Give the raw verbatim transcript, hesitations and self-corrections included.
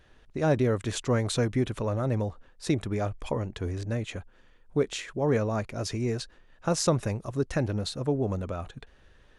The idea of destroying so beautiful an animal seemed to be abhorrent to his nature, which, warrior-like as he is, has something of the tenderness of a woman about it.